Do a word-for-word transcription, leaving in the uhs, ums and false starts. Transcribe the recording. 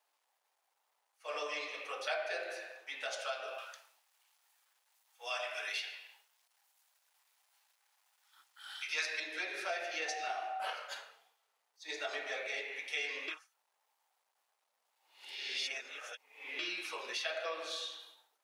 following a protracted bitter struggle for our liberation. It has been twenty-five years now since Namibia became free from the shackles